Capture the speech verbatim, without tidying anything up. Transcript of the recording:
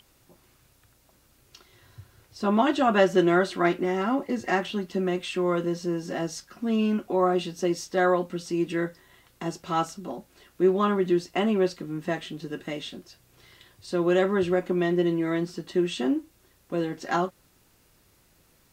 So my job as the nurse right now is actually to make sure this is as clean, or I should say sterile procedure as possible. We want to reduce any risk of infection to the patient. So whatever is recommended in your institution, whether it's alcohol,